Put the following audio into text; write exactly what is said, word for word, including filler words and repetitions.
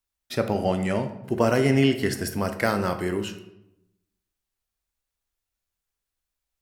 από γονιό που παράγει ενήλικες συναισθηματικά ανάπηρους,